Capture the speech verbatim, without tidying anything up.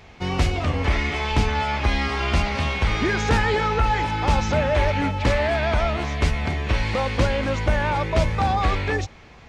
You say you're right, I said who cares? The blame is there for both.